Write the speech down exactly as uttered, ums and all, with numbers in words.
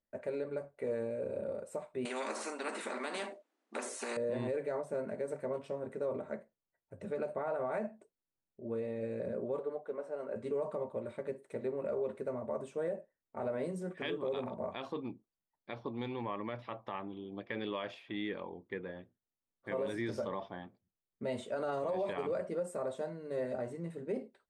اكلم لك آه، صاحبي هو اساسا دلوقتي في المانيا، بس آه، امم هيرجع مثلا اجازه كمان شهر كده ولا حاجه. هتفق لك معاه على ميعاد، و- وبرضه ممكن مثلا اديله رقمك ولا حاجه، تتكلموا الاول كده مع بعض شويه على ما ينزل تنزلوا حلو. تقعدوا مع أ- بعض. اخد اخد منه معلومات حتى عن المكان اللي هو عايش فيه او كده يعني. هيبقى خلاص لذيذ اتفقنا. الصراحة يعني. ماشي، انا ماشي هروح يا عم. دلوقتي بس علشان آه، عايزيني في البيت.